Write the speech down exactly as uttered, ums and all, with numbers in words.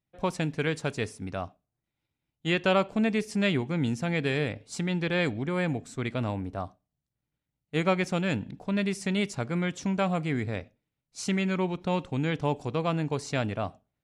퍼센트를 차지했습니다. 이에 따라 코네디슨의 요금 인상에 대해 시민들의 우려의 목소리가 나옵니다. 일각에서는 코네디슨이 자금을 충당하기 위해 시민으로부터 돈을 더 걷어가는 것이 아니라